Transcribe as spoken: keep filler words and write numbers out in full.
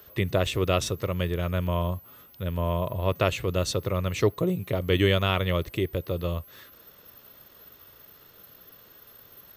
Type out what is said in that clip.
tintásvadászatra megy rá, nem a, nem a, a hatásvadászatra, hanem sokkal inkább egy olyan árnyalt képet ad a